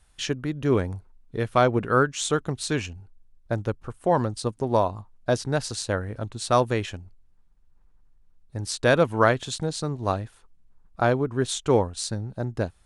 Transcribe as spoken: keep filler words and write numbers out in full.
should be doing if I would urge circumcision and the performance of the law as necessary unto salvation. Instead of righteousness and life, I would restore sin and death.